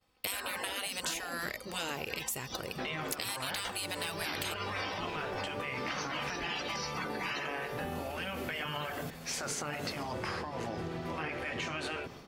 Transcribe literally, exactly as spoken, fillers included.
And you're not even sure why exactly. And you don't even know where it came from. To be confident and live beyond societal approval, like their chosen